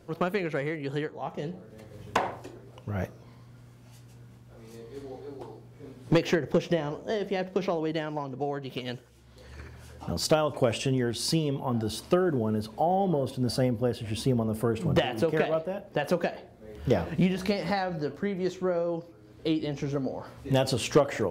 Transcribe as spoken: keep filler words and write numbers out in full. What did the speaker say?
With my fingers right here, you'll hear it lock in. Right. I mean, it, it will, it will make sure to push down. If you have to push all the way down along the board, you can. Now, style question, your seam on this third one is almost in the same place as your seam on the first one. That's okay. Do you care about that? That's okay. Yeah. You just can't have the previous row eight inches or more. And that's a structural.